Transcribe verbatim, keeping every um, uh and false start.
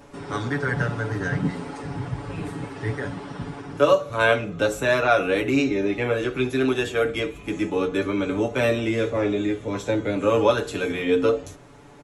हम भी तो रिटर्न में भी जाएंगे, ठीक है। तो आई एम दशहरा रेडी। ये देखिए मैंने जो प्रिंसी ने मुझे शर्ट गिफ्ट की थी बर्थडे पे, मैंने वो पहन ली है फाइनली, फर्स्ट टाइम पहन रहा हूँ और बहुत अच्छी लग रही है। तो